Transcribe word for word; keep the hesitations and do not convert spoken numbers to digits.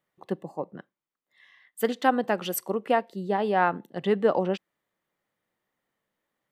produkty pochodne. Zaliczamy także skorupiaki, jaja, ryby, orzeszki.